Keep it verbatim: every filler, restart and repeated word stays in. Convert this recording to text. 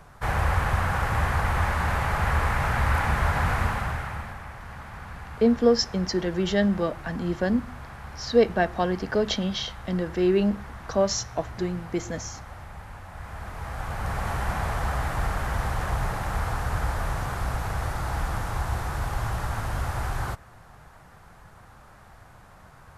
Inflows into the region were uneven, swayed by political change and the varying costs of doing business.